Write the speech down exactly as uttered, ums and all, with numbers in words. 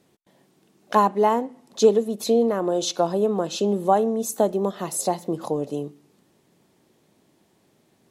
قبلا جلو ویترین نمایشگاه‌های ماشین وای میستادیم و حسرت میخوردیم.